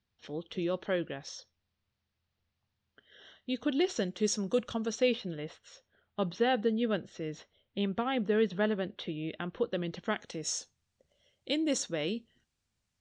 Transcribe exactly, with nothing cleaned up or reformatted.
to your progress. You could listen to some good conversationalists, observe the nuances, imbibe those relevant to you, and put them into practice. In this way,